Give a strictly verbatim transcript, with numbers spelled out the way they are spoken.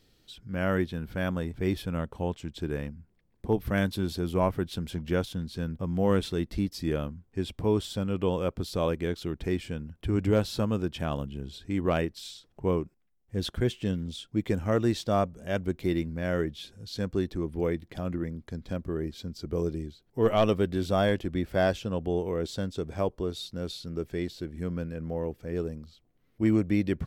marriage and family face in our culture today. Pope Francis has offered some suggestions in Amoris Laetitia, his post-synodal apostolic exhortation, to address some of the challenges. He writes, quote, "As Christians, we can hardly stop advocating marriage simply to avoid countering contemporary sensibilities, or out of a desire to be fashionable or a sense of helplessness in the face of human and moral failings. We would be deprived